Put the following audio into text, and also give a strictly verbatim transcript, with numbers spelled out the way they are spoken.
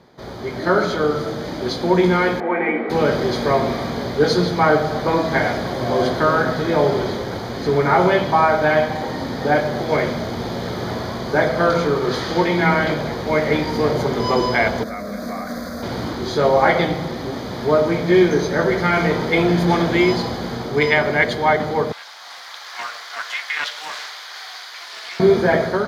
The cursor is forty-nine point eight foot is from, this is my boat path, the most current to the oldest. So when I went by that, that point, that cursor was forty-nine point eight foot from the boat path that I went by. So I can, what we do is every time it pings one of these, we have an X Y coordinate. Our, our G P S coordinate. Move that cursor.